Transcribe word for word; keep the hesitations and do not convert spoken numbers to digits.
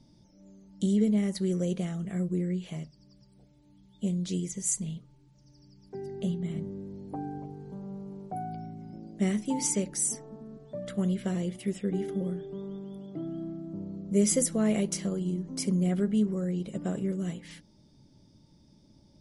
even as we lay down our weary head. In Jesus' name, amen. Matthew six, twenty-five through thirty-four. This is why I tell you to never be worried about your life,